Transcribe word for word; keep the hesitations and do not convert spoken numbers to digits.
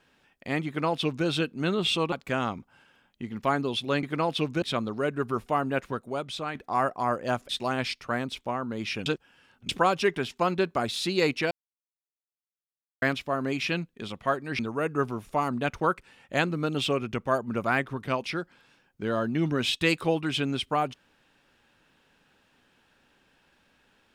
And you can also visit Minnesota dot com. You can find those links. You can also visit on the Red River Farm Network website, R R F slash transformation. This project is funded by C H S. Transformation is a partnership in the Red River Farm Network and the Minnesota Department of Agriculture. There are numerous stakeholders in this project.